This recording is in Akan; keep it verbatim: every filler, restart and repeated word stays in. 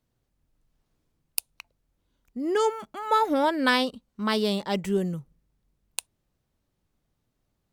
Num mmɔ ho nan ma yɛn aduro no.